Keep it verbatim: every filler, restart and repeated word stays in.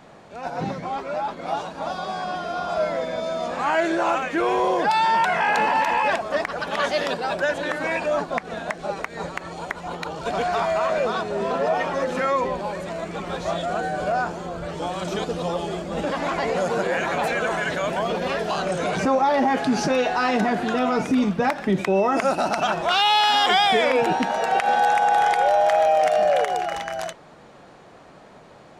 I love you! So I have to say I have never seen that before. Okay.